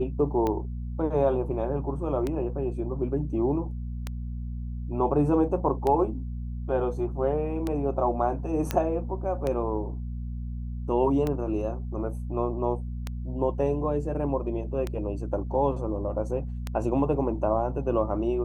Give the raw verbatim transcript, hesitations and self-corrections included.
tocó pues, al final del curso de la vida, ella falleció en dos mil veintiuno, no precisamente por COVID, pero sí fue medio traumante esa época, pero todo bien en realidad, no, me, no, no, no tengo ese remordimiento de que no hice tal cosa, no lo abracé, así como te comentaba antes de los amigos.